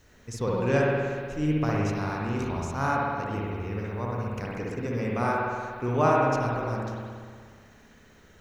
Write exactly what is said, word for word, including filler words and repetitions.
ในส่วนเรื่องที่ไปช้านี่ขอทราบรายละเอียดกว่านี้ไหมครับว่ามันเหตุการณ์เกิดขึ้นยังไงบ้างหรือว่ามันช้าประมาณ